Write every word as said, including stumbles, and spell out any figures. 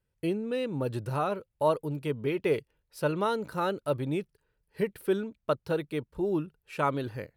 इनमें मझधार और उनके बेटे सलमान खान अभिनीत हिट फ़िल्म पत्थर के फूल शामिल हैं।